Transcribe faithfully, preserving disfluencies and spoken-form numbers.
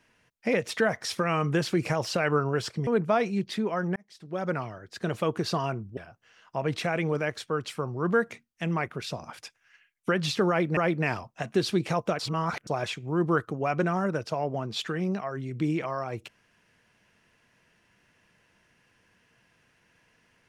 Hey, it's Drex from This Week Health, Cyber and Risk Community. I invite you to our next webinar. It's going to focus on, yeah, I'll be chatting with experts from Rubrik and Microsoft. Register right now, right now at thisweekhealth.com slash Rubrik webinar. That's all one string, R U B R I K.